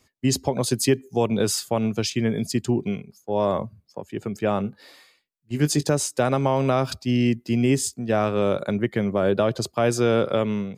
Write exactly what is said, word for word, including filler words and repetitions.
wie es prognostiziert worden ist von verschiedenen Instituten vor, vor vier, fünf Jahren. Wie wird sich das deiner Meinung nach die, die nächsten Jahre entwickeln? Weil dadurch, dass Preise ähm,